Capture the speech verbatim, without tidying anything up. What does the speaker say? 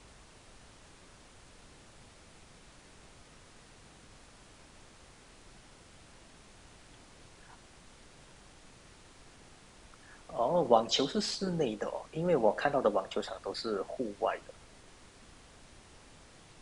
哦，网球是室内的哦，因为我看到的网球场都是户外的。